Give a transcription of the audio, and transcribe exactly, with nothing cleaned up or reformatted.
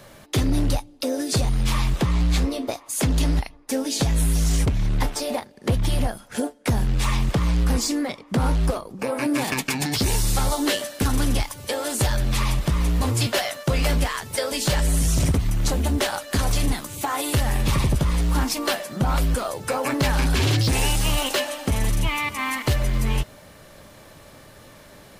켜는 게 illusion 한 입에 삼켜 널 delicious 아찔한 미끼로 hook up 관심을 먹고 고르면 follow me come and get illusion 몸집을 올려가 delicious 점점 더 커지는 fire 관심을 먹고 going up